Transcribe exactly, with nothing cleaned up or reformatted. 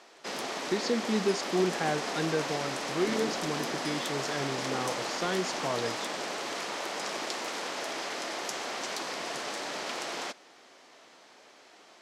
Recently, the school has undergone various modifications and is now a science college.